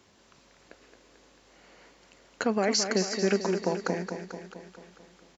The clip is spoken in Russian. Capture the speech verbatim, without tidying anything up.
ковальская сверхглубокая